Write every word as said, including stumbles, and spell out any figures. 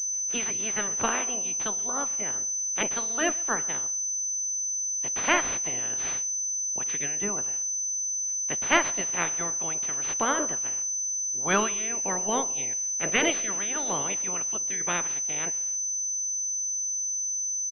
He's, he's inviting you to love him and to live for him. The test is what you're going to do with it. The test is how you're going to respond to that. Will you or won't you? And then as you read along, if you want to flip through your Bibles, you can.